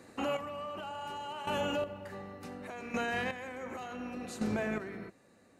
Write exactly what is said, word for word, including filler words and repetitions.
On the road I look, and there runs Mary.